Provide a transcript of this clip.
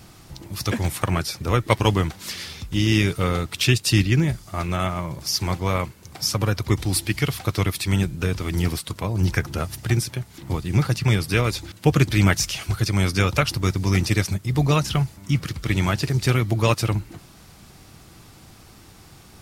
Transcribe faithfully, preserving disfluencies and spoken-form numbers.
в таком формате. Давай попробуем. И э, к чести Ирины, она смогла собрать такой пул спикеров, который в Тюмени до этого не выступал, никогда, в принципе. Вот. И мы хотим ее сделать по-предпринимательски. Мы хотим ее сделать так, чтобы это было интересно и бухгалтерам, и предпринимателям-бухгалтерам.